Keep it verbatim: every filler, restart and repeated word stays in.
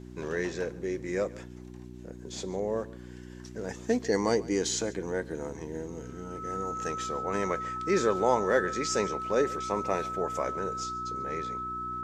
and raise that baby up some more. And I think there might be a second record on here. I don't think so. Well, anyway, these are long records. These things will play for sometimes four or five minutes. It's amazing.